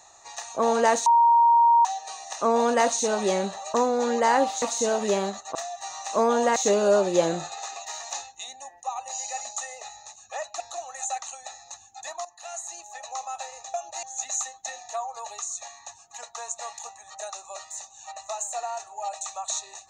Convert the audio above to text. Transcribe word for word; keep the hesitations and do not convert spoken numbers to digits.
On lâche, on lâche rien, on lâche rien, on lâche rien. Ils nous parlaient d'égalité, et qu'on les a crus. Démocratie, fais-moi marrer. Si c'était le cas, on l'aurait su. Que pèse notre bulletin de vote face à la loi du marché.